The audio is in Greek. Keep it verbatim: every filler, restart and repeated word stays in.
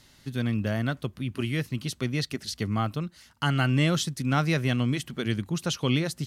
του ενενήντα ένα, το Υπουργείο Εθνικής Παιδείας και Θρησκευμάτων ανανέωσε την άδεια διανομής του περιοδικού στα σχολεία στη